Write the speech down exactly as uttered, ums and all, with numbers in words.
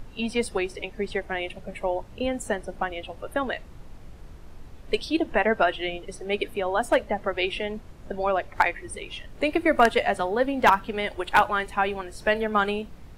easiest ways to increase your financial control and sense of financial fulfillment. The key to better budgeting is to make it feel less like deprivation and more like prioritization. Think of your budget as a living document which outlines how you want to spend your money